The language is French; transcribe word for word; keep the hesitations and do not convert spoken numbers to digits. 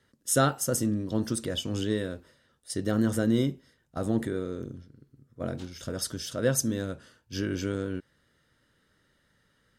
Ça, ça c'est une grande chose qui a changé euh, ces dernières années, avant que, voilà, que je traverse ce que je traverse, mais euh, je, je,